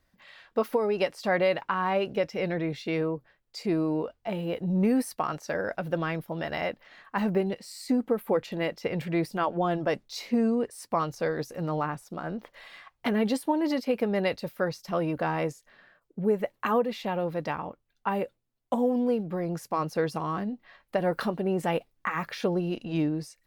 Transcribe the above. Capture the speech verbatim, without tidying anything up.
Before we get started, I get to introduce you to a new sponsor of the Mindful Minute. I have been super fortunate to introduce not one, but two sponsors in the last month. And I just wanted to take a minute to first tell you guys, without a shadow of a doubt, I only bring sponsors on that are companies I actually use